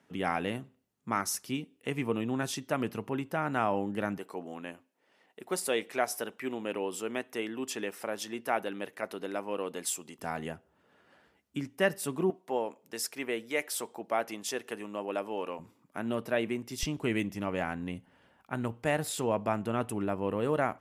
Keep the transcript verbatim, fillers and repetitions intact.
maschi e vivono in una città metropolitana o un grande comune. E questo è il cluster più numeroso e mette in luce le fragilità del mercato del lavoro del Sud Italia. Il terzo gruppo descrive gli ex occupati in cerca di un nuovo lavoro. Hanno tra i venticinque e i ventinove anni. Hanno perso o abbandonato un lavoro e ora